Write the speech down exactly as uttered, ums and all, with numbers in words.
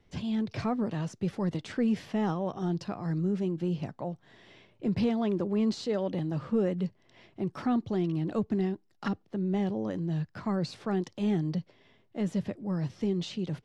hand covered us before the tree fell onto our moving vehicle, impaling the windshield and the hood, and crumpling and opening up the metal in the car's front end as if it were a thin sheet of